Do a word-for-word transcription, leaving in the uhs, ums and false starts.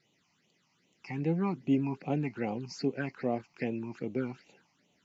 Can the road be moved underground so aircraft can move above?